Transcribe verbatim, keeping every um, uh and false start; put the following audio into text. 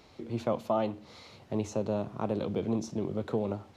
He felt fine, and he said uh, I had a little bit of an incident with a corner.